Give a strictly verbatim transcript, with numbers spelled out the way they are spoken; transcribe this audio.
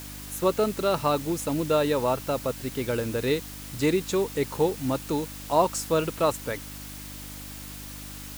ಸ್ವತಂತ್ರ ಹಾಗೂ ಸಮುದಾಯ ವಾರ್ತಾ ಪತ್ರಿಕೆಗಳೆಂದರೆ ಜೆರಿಚೊ ಎಖೊ ಮತ್ತು ಆಕ್ಸ್‌ಫರ್ಡ್ ಪ್ರಾಸ್ಪೆಕ್ಟ್.